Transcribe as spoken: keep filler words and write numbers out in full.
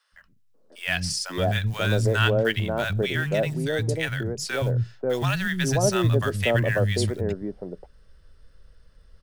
Yes, some of Yeah, it some was of it not was pretty, not but we pretty, are but getting we through are it getting through together. it So, together. we So, wanted to we revisit wanted to some of our revisit some favorite of our interviews favorite from the interviews from the